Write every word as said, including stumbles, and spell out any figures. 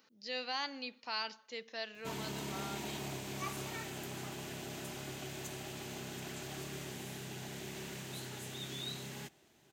Giovanni parte per Roma domani.